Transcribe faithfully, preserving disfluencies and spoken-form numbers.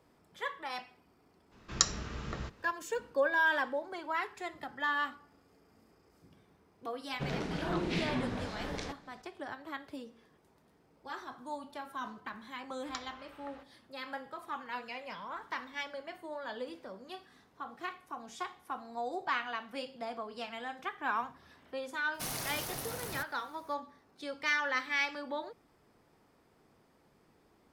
Rất đẹp. Công suất của lo là bốn mươi oát trên cặp lo. Bộ dàn này em nghĩ không chơi được nhiều ngoại hình đâu, mà chất lượng âm thanh thì quá hợp gu cho phòng tầm hai mươi hai mươi lăm mét vuông. Nhà mình có phòng nào nhỏ nhỏ tầm hai mươi mét vuông là lý tưởng nhất. Phòng khách, phòng sách, phòng ngủ, bàn làm việc, để bộ dàn này lên rất gọn. Vì sao? Đây kích thước nó nhỏ gọn vô cùng. Chiều cao là hai mươi bốn